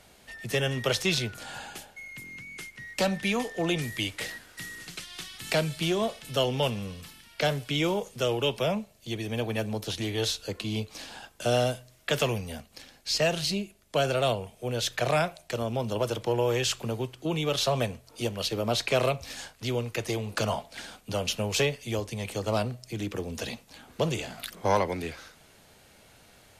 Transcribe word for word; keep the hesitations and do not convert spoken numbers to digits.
i tenen prestigi. Campió olímpic, campió del món, campió d'Europa, i evidentment ha guanyat moltes lligues aquí a Catalunya. Sergi Pedrerol, un esquerrà que en el món del waterpolo és conegut universalment, i amb la seva mà esquerra diuen que té un canó. Doncs no ho sé, jo el tinc aquí al davant i li preguntaré. Bon dia. Hola, bon dia.